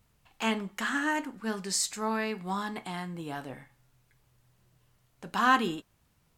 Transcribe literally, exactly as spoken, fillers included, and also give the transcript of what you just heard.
and God will destroy one and the other. The body